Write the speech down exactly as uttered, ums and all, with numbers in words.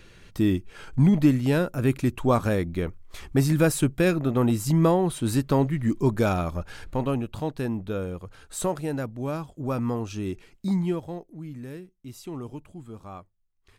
noue des liens avec les Touaregs, mais il va se perdre dans les immenses étendues du Hogar pendant une trentaine d'heures, sans rien à boire ou à manger, ignorant où il est et si on le retrouvera.